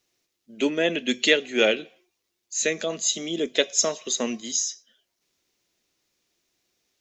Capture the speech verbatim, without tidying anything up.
Domaine de Kerdual, cinquante-six mille quatre cent soixante-dix